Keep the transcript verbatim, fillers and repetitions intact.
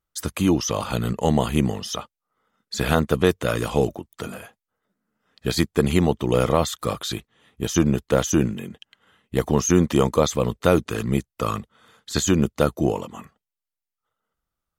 Sitä kiusaa hänen oma himonsa. Se häntä vetää ja houkuttelee. Ja sitten himo tulee raskaaksi ja synnyttää synnin, ja kun synti on kasvanut täyteen mittaan, se synnyttää kuoleman.